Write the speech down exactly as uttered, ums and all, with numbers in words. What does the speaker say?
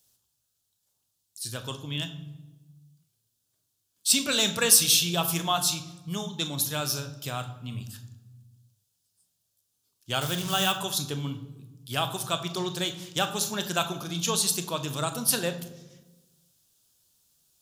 Sunteți de acord cu mine? Simplele impresii și afirmații nu demonstrează chiar nimic. Iar venim la Iacov, suntem în Iacov, capitolul trei. Iacov spune că dacă un credincios este cu adevărat înțelept,